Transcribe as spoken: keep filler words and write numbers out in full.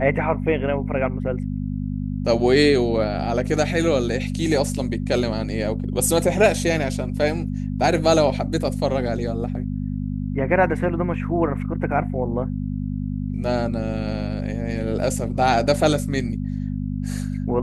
حياتي حرفيا غير لما بتفرج على المسلسل. طب وايه وعلى كده حلو ولا احكي لي اصلا بيتكلم عن ايه او كده، بس ما تحرقش يعني عشان فاهم انت عارف بقى لو حبيت اتفرج عليه ولا حاجه. يا جدع ده سيلو ده مشهور، انا فكرتك عارفه والله. لا انا يعني للاسف ده ده فلس مني.